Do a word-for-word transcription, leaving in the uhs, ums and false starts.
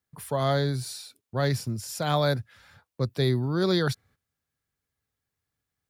fries, rice, and salad, but they really are